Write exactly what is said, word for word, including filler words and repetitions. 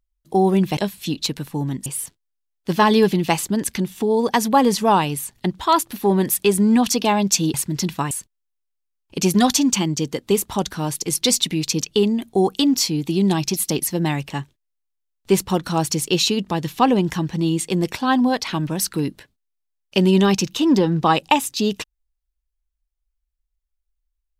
or invest of future performance. The value of investments can fall as well as rise, and past performance is not a guarantee of investment advice. It is not intended that this podcast is distributed in or into the United States of America. This podcast is issued by the following companies in the Kleinwort Hambros Group. In the United Kingdom by S G